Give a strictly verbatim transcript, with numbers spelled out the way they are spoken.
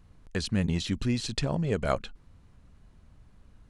As many as you please to tell me about.